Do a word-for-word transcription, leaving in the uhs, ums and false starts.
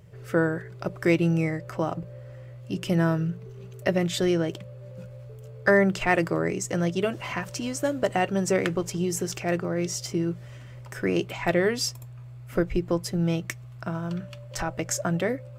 for upgrading your club. You can um eventually like earn categories, and like you don't have to use them, but admins are able to use those categories to create headers for people to make um, topics under.